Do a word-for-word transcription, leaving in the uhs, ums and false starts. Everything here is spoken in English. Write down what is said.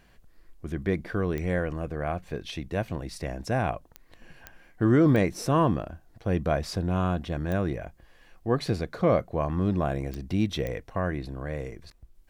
With her big curly hair and leather outfit, she definitely stands out. Her roommate, Salma, played by Sanaa Jamilia, works as a cook while moonlighting as a D J at parties and raves.